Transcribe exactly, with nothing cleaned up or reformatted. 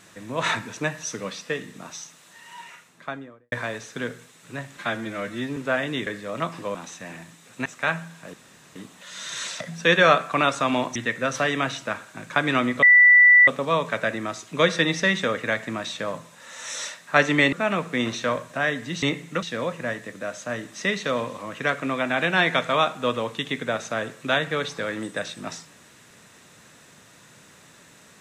をですね過ごしています。神を礼拝する、ね、神の臨在にいる以上のごませんですか、はい、それではこの朝も見てくださいました神の御言葉を語ります。ご一緒に聖書を開きましょう。はじめにルカの福音書第じゅうろく章を開いてください。聖書を開くのが慣れない方はどうぞお聞きください。代表してお読みいたします。